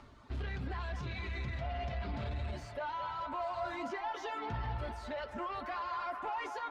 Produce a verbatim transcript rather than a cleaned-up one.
Мы с тобой держим этот цвет в руках.